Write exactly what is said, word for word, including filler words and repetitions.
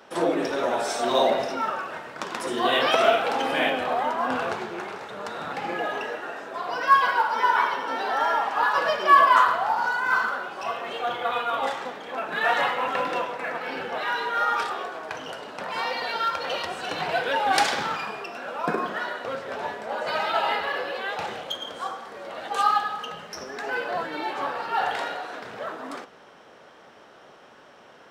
Two minutes ago, slow. To the left track, defend.